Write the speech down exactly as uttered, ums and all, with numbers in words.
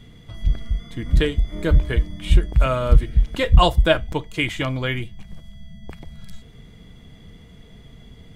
to take a picture of you. Get off that bookcase, young lady.